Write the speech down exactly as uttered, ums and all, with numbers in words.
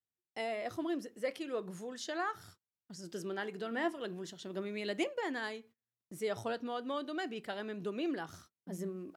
איך אומרים, זה, זה כאילו הגבול שלך, אז זאת הזמנה לגדול מעבר לגבול שלך, עכשיו גם עם ילדים בעיניי, זה יכול להיות מאוד מאוד דומה, בעיקר אם הם דומים לך, אז הם,